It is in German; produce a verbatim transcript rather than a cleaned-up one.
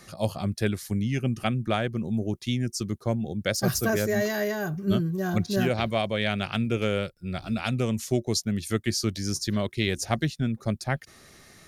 auch am Telefonieren dranbleiben, um Routine zu bekommen, um besser Ach, zu das, werden. Ja, ja, ja. Ne? Mm, ja und hier ja. haben wir aber ja eine andere, eine, einen anderen Fokus, nämlich wirklich so dieses Thema, okay, jetzt habe ich einen Kontakt,